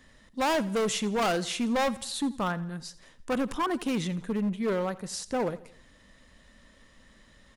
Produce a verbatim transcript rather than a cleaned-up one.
Lithe though she was, she loved supineness, but upon occasion could endure like a stoic.